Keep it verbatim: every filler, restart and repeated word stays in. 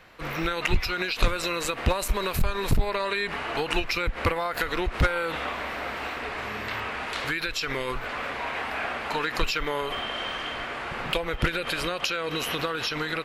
Ne odlučuje ništa vezano za plasman na Final Four, ali odlučuje prvaka grupe. Vidjet ćemo koliko ćemo tome pridati značaja, odnosno da li ćemo igrati